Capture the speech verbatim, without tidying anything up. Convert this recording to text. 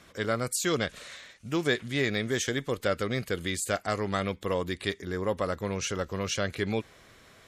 e La Nazione, dove viene invece riportata un'intervista a Romano Prodi, che l'Europa la conosce, la conosce anche molto